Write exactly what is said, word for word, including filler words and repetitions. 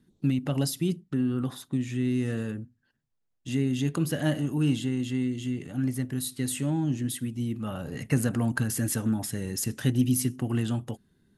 Mais par la suite, euh, lorsque j'ai euh, j'ai j'ai comme ça, euh, oui, j'ai j'ai j'ai analysé un peu la situation, je me suis dit, bah, Casablanca, sincèrement, c'est c'est très difficile pour les gens